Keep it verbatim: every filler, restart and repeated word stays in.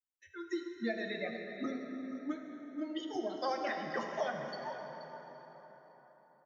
ดูสิเดี๋ยวเดี๋ยวเดี๋ยวมึงมึงมึงมีผัวตอนไหนก่อน